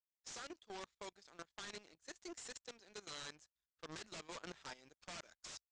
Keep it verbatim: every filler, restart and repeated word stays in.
SunTour focused on refining existing systems and designs for mid-level and high-end products.